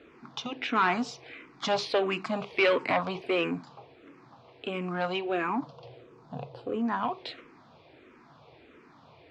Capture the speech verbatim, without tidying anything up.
two tries just so we can fill everything in really well. I'm going to clean out.